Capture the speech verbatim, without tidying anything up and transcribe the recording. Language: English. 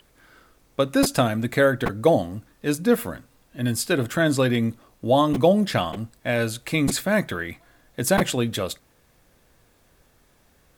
But this time the character Gong is different, and instead of translating Wang Gongchang as King's Factory, it's actually just